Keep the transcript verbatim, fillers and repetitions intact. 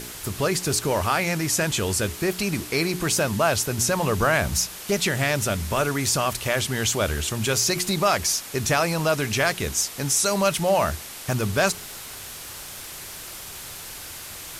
the place to score high-end essentials at fifty to eighty percent less than similar brands. Get your hands on buttery soft cashmere sweaters from just sixty bucks, Italian leather jackets, and so much more. And the best